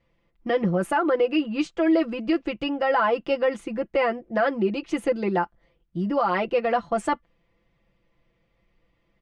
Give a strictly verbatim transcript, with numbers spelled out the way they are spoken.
ನನ್ ಹೊಸ ಮನೆಗೆ ಇಷ್ಟೊಳ್ಳೆ ವಿದ್ಯುತ್ ಫಿಟ್ಟಿಂಗ್‌ಗಳ ಆಯ್ಕೆಗಳ್ ಸಿಗುತ್ತೆ ಅಂತ ನಾನ್ ನಿರೀಕ್ಷಿಸಿರ್ಲಿಲ್ಲ. ಇದು ಆಯ್ಕೆಗಳ ಹೊಸ